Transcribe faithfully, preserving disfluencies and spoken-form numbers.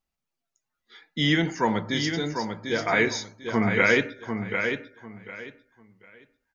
Even from a distance, from a distance the eyes conveyed, conveyed, conveyed, conveyed.